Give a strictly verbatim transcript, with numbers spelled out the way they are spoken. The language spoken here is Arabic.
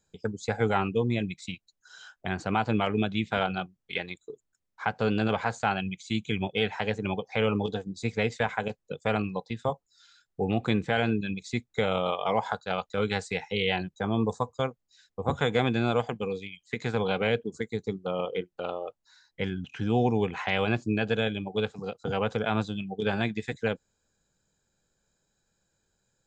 بيحبوا السياح يجوا عندهم هي المكسيك. يعني سمعت المعلومه دي، فانا يعني حتى ان انا بحثت عن المكسيك، الم... ايه الحاجات اللي موجوده حلوه اللي موجوده في المكسيك، لقيت فيها حاجات فعلا لطيفه. وممكن فعلا المكسيك آه، اروحها ك- كوجهه سياحيه. يعني كمان بفكر بفكر جامد ان انا اروح البرازيل. فكره الغابات وفكره ال... ال... الطيور والحيوانات النادره اللي موجوده في الغ- في غابات الامازون الموجوده هناك، دي فكره